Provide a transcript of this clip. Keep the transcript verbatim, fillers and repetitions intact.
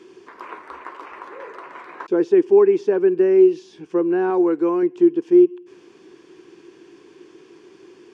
So I say forty-seven days from now, we're going to defeat